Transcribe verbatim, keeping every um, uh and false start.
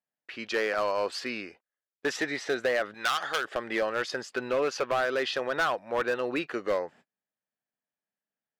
P J L L C. The city says they have not heard from the owner since the notice of violation went out more than a week ago.